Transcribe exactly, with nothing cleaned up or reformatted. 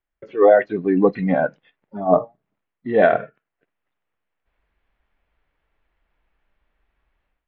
retroactively looking at. Uh, yeah,